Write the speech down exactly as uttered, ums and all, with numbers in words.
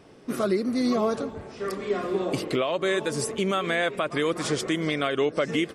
Was erleben wir hier heute? Ich glaube, dass es immer mehr patriotische Stimmen in Europa gibt,